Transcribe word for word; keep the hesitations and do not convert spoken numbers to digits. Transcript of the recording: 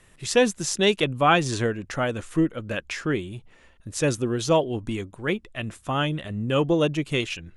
She says the snake advises her to try the fruit of that tree and says the result will be a great and fine and noble education.